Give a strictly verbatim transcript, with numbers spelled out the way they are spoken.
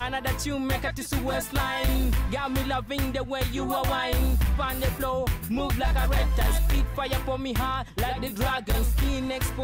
Another tune make it to Westline. Got me loving the way you are wine. Find the flow, move like a reptile. Speed fire for me hard like the dragon. Skin exposed.